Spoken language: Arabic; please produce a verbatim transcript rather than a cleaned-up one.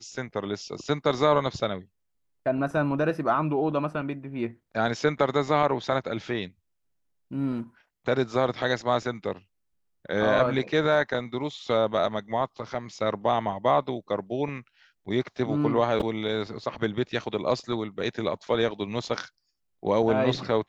السنتر لسه، السنتر ظهر وانا في ثانوي. كان مثلا مدرس يبقى عنده اوضه مثلا بيدي فيها. يعني السنتر ده ظهر وسنة ألفين. امم ابتدت ظهرت حاجة اسمها سنتر. آه، اه قبل كده كان دروس آه، بقى مجموعات خمسة أربعة مع بعض وكربون ويكتب، وكل امم واحد وصاحب البيت ياخد الأصل والبقية الأطفال ياخدوا النسخ، وأول ايوه. نسخة